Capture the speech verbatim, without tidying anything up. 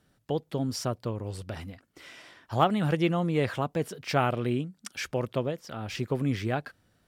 potom sa to rozbehne. Hlavným hrdinom je chlapec Charlie, športovec a šikovný žiak,